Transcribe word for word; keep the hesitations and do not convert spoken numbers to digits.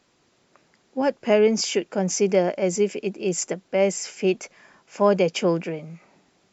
what parents should consider as if it is the best fit for their children